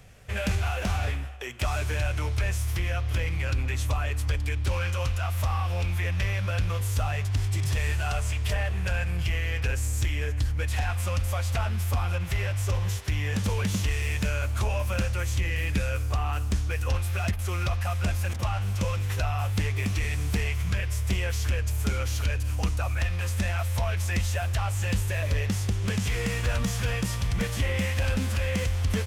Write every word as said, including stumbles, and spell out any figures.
Allein, egal wer du bist, wir bringen dich weit. Mit Geduld und Erfahrung, wir nehmen uns Zeit. Die Trainer, sie kennen jedes Ziel. Mit Herz und Verstand fahren wir zum Spiel. Durch jede Kurve, durch jede Bahn. Mit uns bleibst du locker, bleibst entspannt und klar. Wir gehen den Weg mit dir Schritt für Schritt. Und am Ende ist der Erfolg sicher, das ist der Hit. Mit jedem Schritt, mit jedem Dreh.